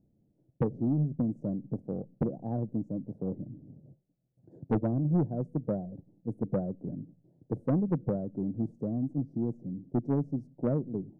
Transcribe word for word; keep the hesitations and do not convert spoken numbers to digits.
but he has been sent before, but I have been sent before him. The one who has the bride is the bridegroom. The friend of the bridegroom who stands and hears him rejoices greatly